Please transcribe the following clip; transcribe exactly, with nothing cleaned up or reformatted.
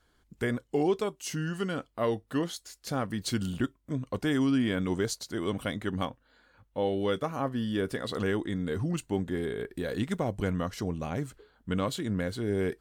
Den otteogtyvende august tager vi til Lygten, og det er ude i Nordvest, det er ude omkring København. Og øh, der har vi tænkt os at lave en øh, hulsbunke, ja, ikke bare Brian Mørk Show live, men også en masse